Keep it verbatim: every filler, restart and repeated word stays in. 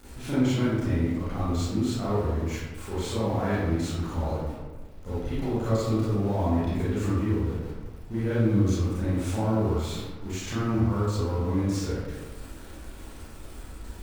finish meditating upon this loose outrage, for so I at least would call it. Though people accustomed to the law may take a different view of it, we had news of a thing far worse, which turned the hearts of our women sick.